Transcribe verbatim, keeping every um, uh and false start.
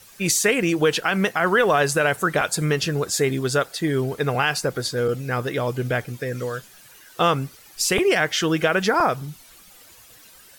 Sadie, which I, I realized that I forgot to mention what Sadie was up to in the last episode, now that y'all have been back in Thandor. Um, Sadie actually got a job.